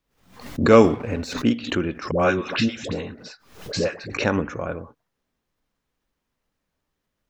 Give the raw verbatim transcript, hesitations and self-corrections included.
"Go and speak to the tribe chieftains," said the camel-driver.